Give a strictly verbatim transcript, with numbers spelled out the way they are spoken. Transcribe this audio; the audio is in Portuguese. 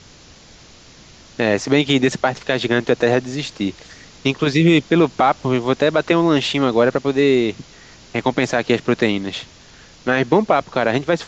É, se bem que desse parte ficar gigante eu até já desisti. Inclusive, pelo papo, eu vou até bater um lanchinho agora pra poder recompensar aqui as proteínas. Mas bom papo, cara. A gente vai se